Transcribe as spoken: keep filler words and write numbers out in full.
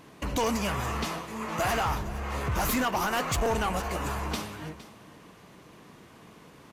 दो नियम है। पहला, हसीना बहाना छोड़ना मत करना।